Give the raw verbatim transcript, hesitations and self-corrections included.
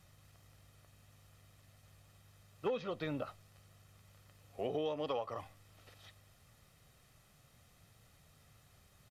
どうしろって言うんだ。方法はまだわからん。